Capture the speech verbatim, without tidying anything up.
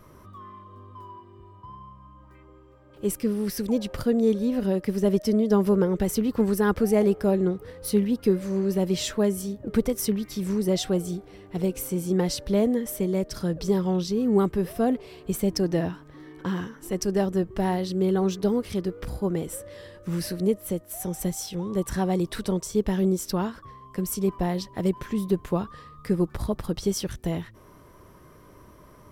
Est-ce que vous vous souvenez du premier livre que vous avez tenu dans vos mains ? Pas celui qu'on vous a imposé à l'école, non. Celui que vous avez choisi, ou peut-être celui qui vous a choisi, avec ses images pleines, ses lettres bien rangées ou un peu folles, et cette odeur. Ah, cette odeur de page, mélange d'encre et de promesses. Vous vous souvenez de cette sensation d'être avalé tout entier par une histoire, comme si les pages avaient plus de poids que vos propres pieds sur terre.